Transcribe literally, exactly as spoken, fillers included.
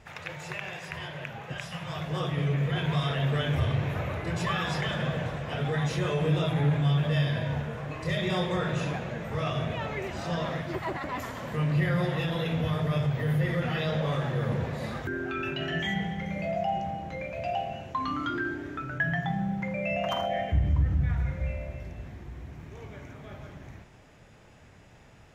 Jazz Hammond, best of luck, love you, Grandma and Grandpa. To Jazz Hammond, have a great show, we love you, Mom and Dad. Danielle Birch, Rob, sorry. From Carol, Emily, Barbara, your favorite I L R girls.